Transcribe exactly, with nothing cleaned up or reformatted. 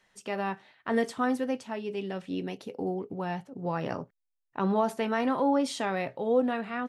together, and the times where they tell you they love you make it all worthwhile. And whilst they may not always show it or know how